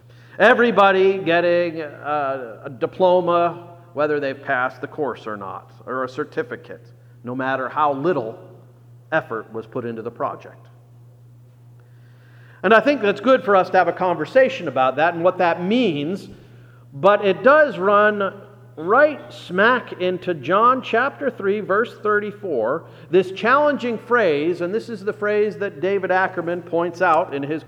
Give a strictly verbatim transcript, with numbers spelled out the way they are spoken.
Everybody getting a, a diploma, whether they've passed the course or not, or a certificate, no matter how little effort was put into the project. And I think that's good for us to have a conversation about that and what that means, but it does run right smack into John chapter three, verse thirty-four, this challenging phrase, and this is the phrase that David Ackerman points out in his